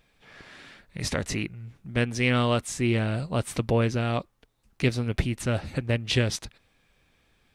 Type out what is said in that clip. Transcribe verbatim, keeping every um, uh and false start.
He starts eating. Benzino lets the uh, lets the boys out, gives them the pizza, and then just